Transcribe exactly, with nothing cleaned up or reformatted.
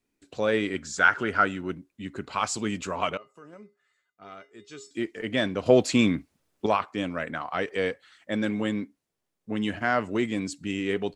play exactly how you would you could possibly draw it up for him. Uh, it just it, again the whole team locked in right now. I it, and then when when you have Wiggins be able